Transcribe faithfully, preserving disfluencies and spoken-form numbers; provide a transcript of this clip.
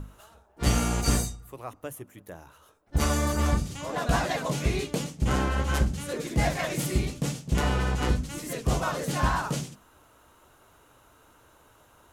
Faudra repasser plus tard. On n'a pas bien compris ce qu'il venait faire ici. Si c'est pour voir les stars.